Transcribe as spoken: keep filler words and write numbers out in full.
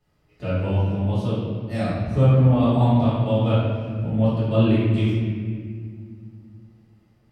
Tai boom och så ja. För mig var antatt på på måte bara ligga